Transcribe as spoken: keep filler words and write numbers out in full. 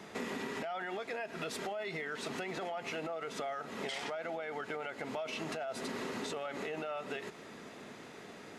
Now when you're looking at the display here, some things I want you to notice are, you know, right away we're doing a combustion test. So I'm in uh, the